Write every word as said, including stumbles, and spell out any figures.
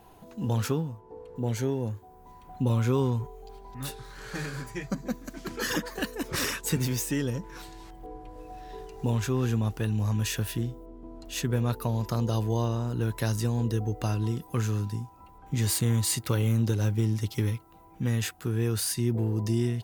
Bonjour, bonjour, bonjour. C'est difficile, hein? Bonjour, je m'appelle Mohamed Shafi. Je suis vraiment content d'avoir l'occasion de vous parler aujourd'hui. Je suis un citoyen de la ville de Québec, mais je pouvais aussi vous dire